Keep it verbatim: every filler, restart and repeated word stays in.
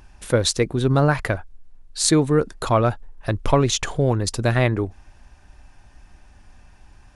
First stick was a Malacca, silver at the collar and polished horn as to the handle.